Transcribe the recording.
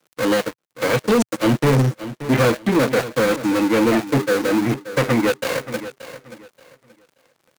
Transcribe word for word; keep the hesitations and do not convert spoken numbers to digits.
a lot of efforts until we have too much effort and then we are a little stupid and we second guess